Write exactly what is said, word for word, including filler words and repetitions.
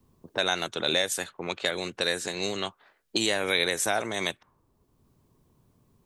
Está la naturaleza, es como que hago un tres en uno y al regresar me meto